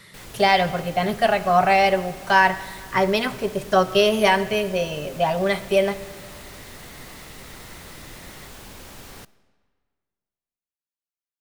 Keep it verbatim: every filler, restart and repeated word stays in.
Claro, porque tenés que recorrer, buscar, al menos que te estoques de antes de, de algunas tiendas.